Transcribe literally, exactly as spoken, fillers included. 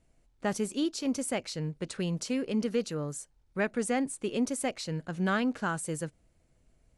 That is, each intersection between two individuals represents the intersection of nine classes of